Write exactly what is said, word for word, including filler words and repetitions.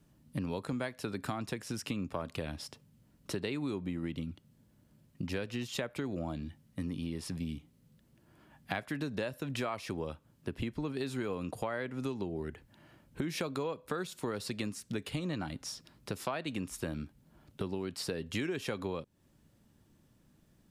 And welcome back to the Context is King podcast. Today we will be reading Judges chapter one in the E S V. After the death of Joshua, the people of Israel inquired of the Lord, "Who shall go up first for us against the Canaanites, to fight against them?" The Lord said, "Judah shall go up."